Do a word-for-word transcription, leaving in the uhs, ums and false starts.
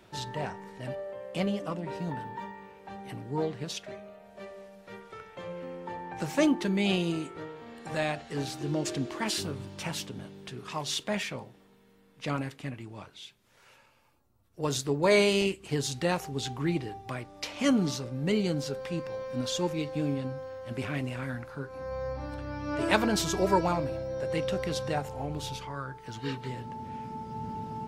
his death than any other human in world history. The thing to me that is the most impressive testament to how special John F. Kennedy was, was the way his death was greeted by tens of millions of people in the Soviet Union and behind the Iron Curtain. The evidence is overwhelming that they took his death almost as hard as we did.